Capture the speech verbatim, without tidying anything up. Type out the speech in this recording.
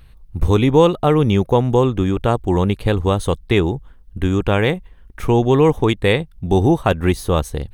Volleyball আৰু নিউকম্ব বল দুয়োটা পুৰণি খেল হোৱা স্বত্ত্বেও দুয়োটাৰে থ্ৰ'বলৰ সৈতে বহু সাদৃশ্য আছে।